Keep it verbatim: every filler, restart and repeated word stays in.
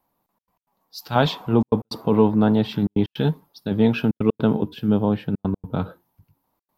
"Staś, lubo bez porównania silniejszy, z największym trudem utrzymywał się na nogach."